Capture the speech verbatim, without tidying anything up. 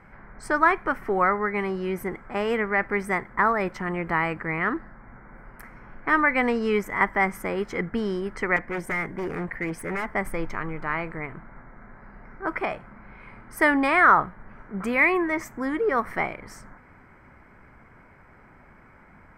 So like before, we're going to use an A to represent L H on your diagram. And we're going to use F S H, a B, to represent the increase in F S H on your diagram. Okay, so now, during this luteal phase,